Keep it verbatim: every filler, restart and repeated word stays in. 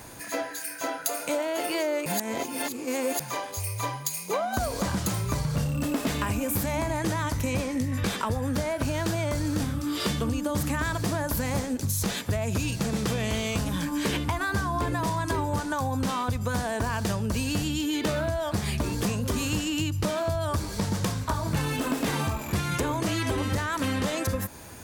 Yeah, yeah, yeah. Woo! I hear Santa knocking, I won't let him in. Don't need those kind of presents that he can bring. And I know, I know, I know, I know I'm naughty, but I don't need them. He can keep them. Oh no, no, no. Don't need no diamond rings,